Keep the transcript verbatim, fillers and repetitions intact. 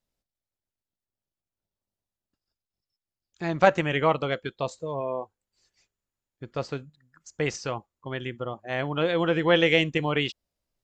Eh, infatti mi ricordo che è piuttosto, piuttosto spesso come libro. È uno, è uno di quelli che intimorisce.